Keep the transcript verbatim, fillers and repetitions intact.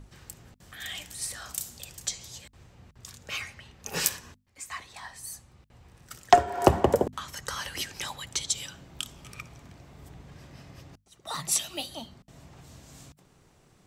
I'm so into you. Marry me. Is that a yes? Avocado, you know what to do. Sponsor me.